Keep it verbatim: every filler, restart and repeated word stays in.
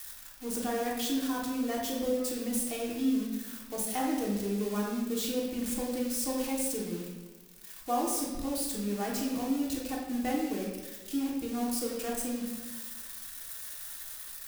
Was the direction hardly legible to Miss Aileen was evidently the one which she had been folding so hastily. While supposed to be writing only to Captain Benwick, he had been also addressing